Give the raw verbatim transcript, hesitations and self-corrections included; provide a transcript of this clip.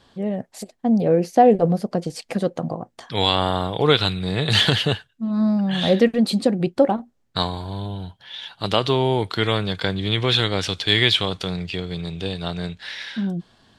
를 한 열 살 넘어서까지 지켜줬던 것 같아. 와, 오래 갔네. 음, 애들은 진짜로 믿더라. 어, 아, 나도 그런 약간 유니버셜 가서 되게 좋았던 기억이 있는데 나는 음.